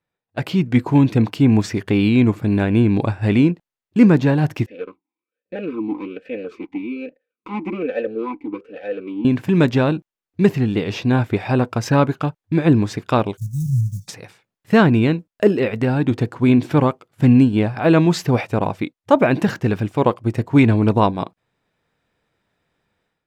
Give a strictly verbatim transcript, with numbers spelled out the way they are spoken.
أكيد بيكون تمكين موسيقيين وفنانين مؤهلين لمجالات كثيرة، لأنهم مؤلفين موسيقيين قادرين على مواكبة العالميين في المجال، مثل اللي عشناه في حلقة سابقة مع الموسيقار القدير سيف. ثانياً الإعداد وتكوين فرق فنية على مستوى احترافي. طبعاً تختلف الفرق بتكوينها ونظامها،